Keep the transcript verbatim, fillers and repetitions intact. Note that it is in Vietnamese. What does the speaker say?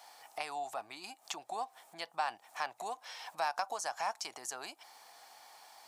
e u và Mỹ, Trung Quốc, Nhật Bản, Hàn Quốc và các quốc gia khác trên thế giới